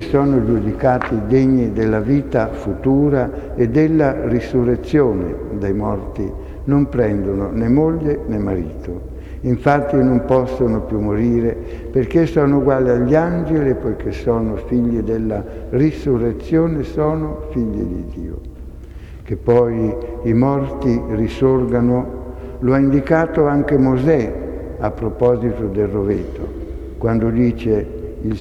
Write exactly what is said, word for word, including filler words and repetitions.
Sono giudicati degni della vita futura e della risurrezione dai morti. Non prendono né moglie né marito. Infatti non possono più morire perché sono uguali agli angeli, poiché sono figli della risurrezione, sono figli di Dio. Che poi i morti risorgano lo ha indicato anche Mosè a proposito del roveto, quando dice: